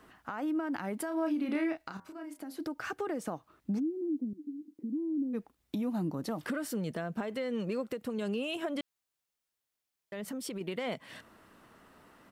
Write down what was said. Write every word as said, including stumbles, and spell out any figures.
아이만 알자와히리를 아프가니스탄 수도 카불에서 무인 드론을 이용한 거죠? 그렇습니다. 바이든 미국 대통령이 현지 삼십일 일에